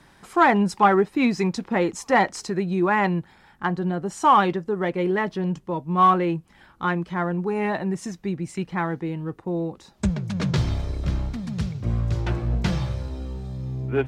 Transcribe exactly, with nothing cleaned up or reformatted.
friends by refusing to pay its debts to the U N, and another side of the reggae legend Bob Marley. I'm Karen Weir, and this is B B C Caribbean Report. The